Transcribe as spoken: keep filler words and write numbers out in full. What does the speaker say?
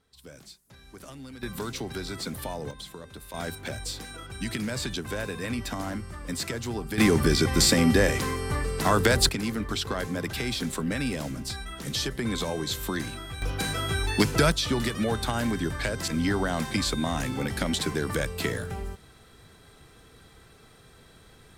Vets. With unlimited virtual visits and follow-ups for up to five pets. You can message a vet at any time and schedule a video visit the same day. Our vets can even prescribe medication for many ailments, and shipping is always free. With Dutch, you'll get more time with your pets and year-round peace of mind when it comes to their vet care.